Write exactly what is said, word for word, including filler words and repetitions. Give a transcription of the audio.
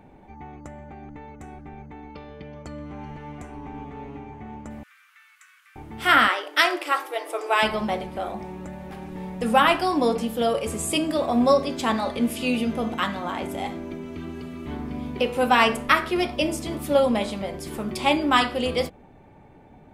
Hi, I'm Catherine from Rigel Medical. The Rigel Multiflow is a single or multi-channel infusion pump analyzer. It provides accurate instant flow measurements from ten microliters